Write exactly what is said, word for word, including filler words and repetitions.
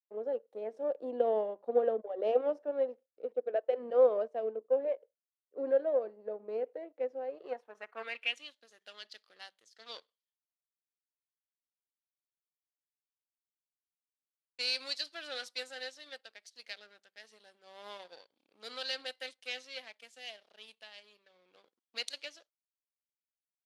Cogemos el queso y lo como lo molemos con el el chocolate, no, o sea, uno coge uno lo lo mete el queso ahí y después se come el queso y después se toma el chocolate, es como sí, muchas personas piensan eso y me toca explicarles, me toca decirles: "No, uno no le mete el queso y deja que se derrita ahí, no, no, métele queso".